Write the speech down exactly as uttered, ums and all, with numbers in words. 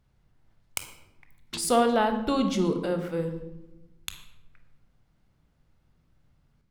Sɔ la to dzo eve.